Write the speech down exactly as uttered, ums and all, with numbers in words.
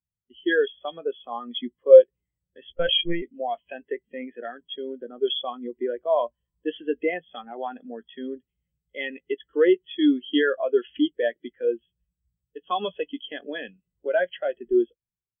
to hear some of the songs you put, especially more authentic things that aren't tuned. Another song you'll be like, oh, this is a dance song, I want it more tuned. And it's great to hear other feedback because it's almost like you can't win. What I've tried to do is